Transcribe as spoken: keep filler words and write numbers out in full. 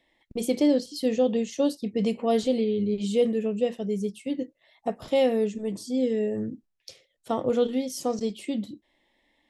Mais c'est peut-être aussi ce genre de choses qui peut décourager les, les jeunes d'aujourd'hui à faire des études. Après, euh, je me dis, euh, enfin, aujourd'hui, sans études,